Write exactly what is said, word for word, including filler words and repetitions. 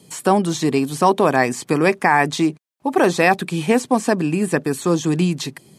Gestão dos Direitos Autorais pelo ECAD, o projeto que responsabiliza a pessoa jurídica